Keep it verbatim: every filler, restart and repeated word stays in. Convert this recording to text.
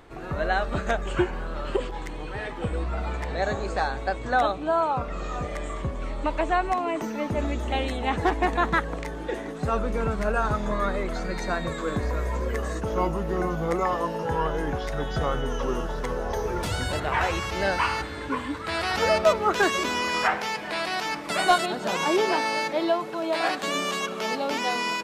Wala pa. Meron isa. Tatlo. Tatlo. Magkasama ko nga special with Karina. Sabi ganun, hala ang mga ex nagsanib pwersa. Sabi ganun, hala ang mga ex nagsanib pwersa. Nakait na. Ano naman? Bakit? Ayun na. Hello, Kuya. Hello daw.